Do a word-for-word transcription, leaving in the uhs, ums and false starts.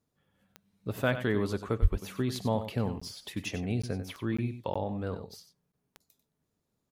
The factory was equipped with three small kilns, two chimneys and three ball mills.